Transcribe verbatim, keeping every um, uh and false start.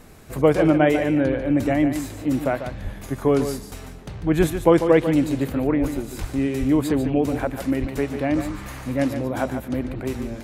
for both M M A and the, and the games, in fact, because we're just both breaking into different audiences. The U F C were more than happy for me to compete in the games, and the games are more than happy for me to compete in the